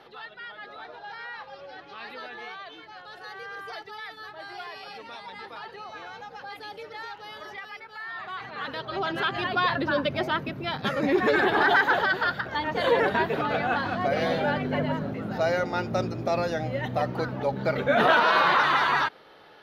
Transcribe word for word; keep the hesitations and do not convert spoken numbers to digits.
Majuan Pak, majuan Pak. Maju maju. Pak Sandi bersiap majuan. Maju Pak, maju Pak. Pak Sandi bersiap persiapannya Pak. Pak, ada keluhan sakit Pak, disuntiknya sakit nggak atau gimana? Lancar ya Pak. Saya, saya mantan tentara yang takut dokter.